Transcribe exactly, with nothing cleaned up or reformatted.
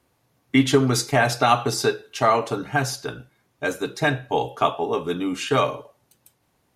Beecham was cast opposite Charlton Heston as the tentpole couple of the new show.